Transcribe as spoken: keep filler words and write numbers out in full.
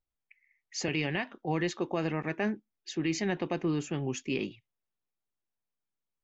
Zorionak ohorezko koadro horretan zure izena topatu duzuen guztiei.